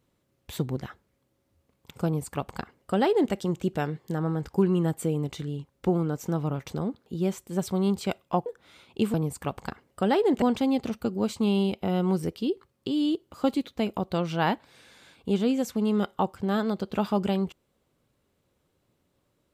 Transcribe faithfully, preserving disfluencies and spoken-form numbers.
psu Buda. Koniec, kropka. Kolejnym takim tipem na moment kulminacyjny, czyli północ noworoczną, jest zasłonięcie okna i koniec, kropka. Kolejnym włączenie troszkę głośniej e, muzyki i chodzi tutaj o to, że jeżeli zasłonimy okna, no to trochę ograniczymy